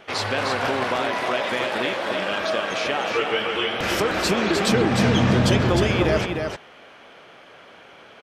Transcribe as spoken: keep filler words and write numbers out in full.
It's veteran move by Fred VanVleet. He knocks down the shot. thirteen to two to take the lead after.